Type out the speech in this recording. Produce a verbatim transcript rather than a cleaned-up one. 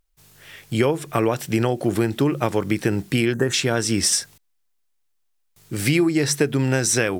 Iov a luat din nou cuvântul, a vorbit în pilde și a zis: Viu este Dumnezeu,